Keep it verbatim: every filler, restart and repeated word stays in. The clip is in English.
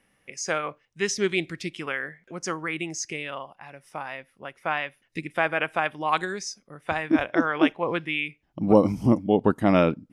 Okay, so this movie in particular, what's a rating scale out of five? Like five, I think five out of five loggers, or five out, or like what would the what what we're kind of